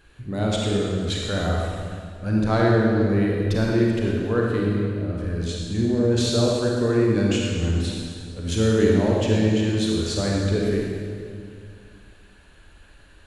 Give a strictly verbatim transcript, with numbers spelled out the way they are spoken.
master of his craft, untiringly attentive to the working of his numerous self-recording instruments, observing all changes with scientific